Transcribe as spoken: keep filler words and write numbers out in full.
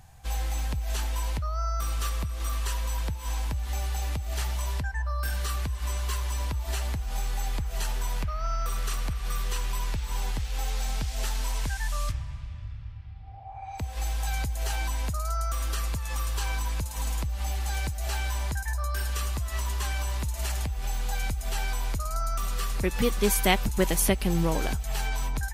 Repeat this step with a second roller.